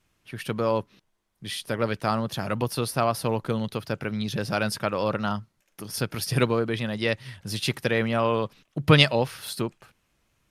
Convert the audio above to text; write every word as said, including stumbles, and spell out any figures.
už to bylo, když takhle vytáhnu třeba robot, co dostává solo kill, no to v té první hře Zarenska do Orna, to se prostě robovi běžně neděje. Zičik, který měl úplně off vstup,